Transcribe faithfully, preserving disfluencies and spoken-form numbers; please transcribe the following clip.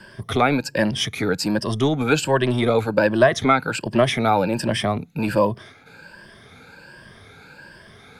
Climate and Security. Met als doel bewustwording hierover bij beleidsmakers op nationaal en internationaal niveau.